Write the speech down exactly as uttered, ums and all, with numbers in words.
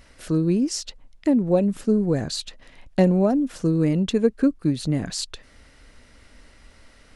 flew east, and one flew west, and one flew into the cuckoo's nest.